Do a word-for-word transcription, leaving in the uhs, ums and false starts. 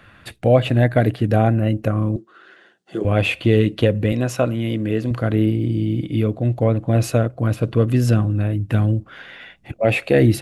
esporte, né, cara, que dá, né? Então, eu acho que é, que é bem nessa linha aí mesmo, cara, e, e eu concordo com essa, com essa tua visão, né? Então, eu acho que é isso.